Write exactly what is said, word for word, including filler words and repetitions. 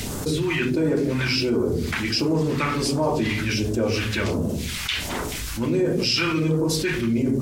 Зує те, як вони жили, якщо можна так назвати їхнє життя життям. Вони жили не в простих домівках,